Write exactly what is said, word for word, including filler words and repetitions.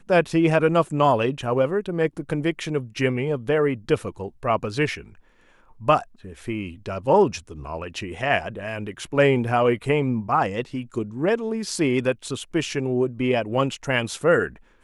that he had enough knowledge, however, to make the conviction of Jimmy a very difficult proposition. But if he divulged the knowledge he had, and explained how he came by it, he could readily see that suspicion would be at once transferred